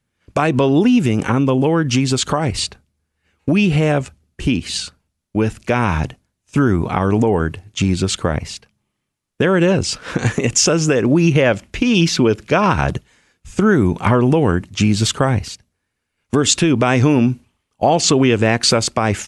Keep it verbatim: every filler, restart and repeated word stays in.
by believing on the Lord Jesus Christ. We have peace with God through our Lord Jesus Christ. There it is. It says that we have peace with God through our Lord Jesus Christ. Verse two, by whom also we have access by